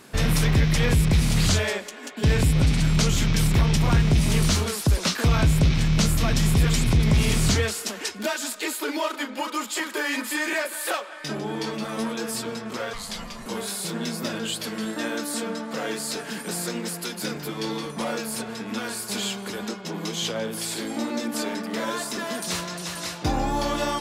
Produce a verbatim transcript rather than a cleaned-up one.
Даже с кислой мордой буду в чем-то интересом. На улице прайс, боссы не знают, что меняются прайсы. СНГ студенты улыбаются, Настя кредо повышается, иммунитет гаснет.